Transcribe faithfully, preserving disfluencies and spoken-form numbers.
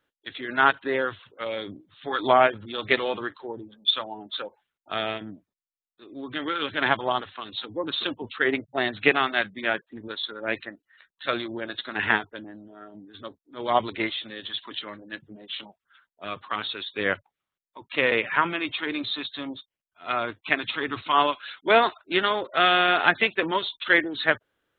if you're not there uh, for it live, you'll get all the recordings and so on. So um, we're gonna, really going to have a lot of fun. So go to Simple Trading Plans, get on that V I P list so that I can tell you when it's going to happen, and um, there's no, no obligation there, just put you on an informational uh, process there. Okay, how many trading systems uh, can a trader follow? Well, you know, uh, I think that most traders have